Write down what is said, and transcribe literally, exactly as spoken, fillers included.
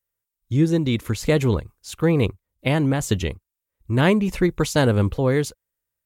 Use Indeed for scheduling, screening, and messaging. ninety-three percent of employers